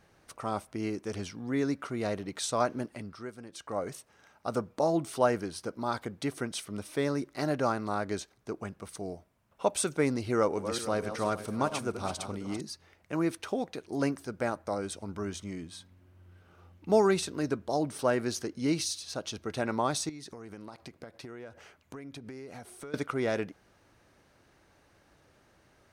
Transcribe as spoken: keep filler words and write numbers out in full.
of craft beer that has really created excitement and driven its growth are the bold flavours that mark a difference from the fairly anodyne lagers that went before. Hops have been the hero of this flavour drive for much of the past twenty years, and we have talked at length about those on Brews News. More recently, the bold flavours that yeast, such as Brettanomyces or even lactic bacteria, bring to beer have further created